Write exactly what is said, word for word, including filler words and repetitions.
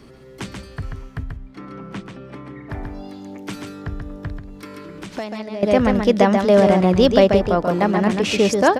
final గా అయితే మనకి దమ్ ఫ్లేవర్ అనేది బయటకు పోకుండా మనం టిష్యూస్ తో